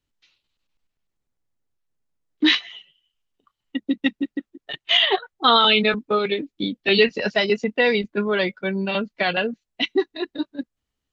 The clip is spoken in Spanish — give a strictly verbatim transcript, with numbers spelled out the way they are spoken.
Ay, no, pobrecito. Yo sí, o sea, yo sí te he visto por ahí con unas caras.